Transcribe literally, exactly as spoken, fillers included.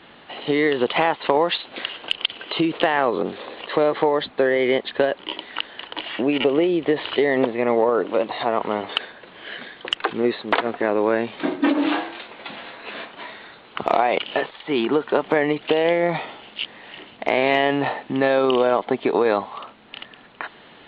Here's a Task Force two thousand twelve horse thirty-eight inch cut. We believe this steering is going to work, but I don't know. Move some junk out of the way. Alright, let's see. Look up underneath there. And no, I don't think it will.